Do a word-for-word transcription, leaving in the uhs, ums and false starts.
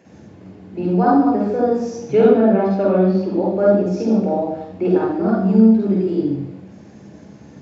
Being one of the first German restaurants to open in Singapore, they are not new to the game.